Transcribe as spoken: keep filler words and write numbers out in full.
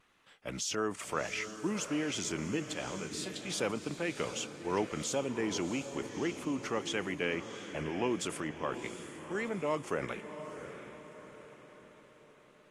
and served fresh. Bruce Beers is in Midtown at sixty-seventh and Pecos. We're open seven days a week with great food trucks every day and loads of free parking. We're even dog-friendly.